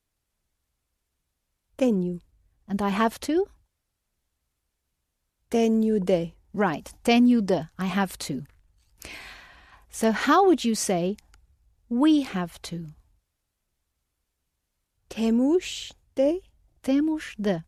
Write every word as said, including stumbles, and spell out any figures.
Tenho. And I have to? Tenho de. Right, tenho de. I have to. So how would you say we have to? Temos de. Temos de.